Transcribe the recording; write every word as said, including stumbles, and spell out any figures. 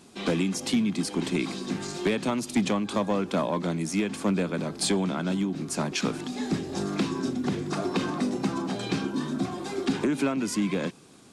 Berlins Teenie-Diskothek. Wer tanzt wie John Travolta, organisiert von der Redaktion einer Jugendzeitschrift. Elf Landessieger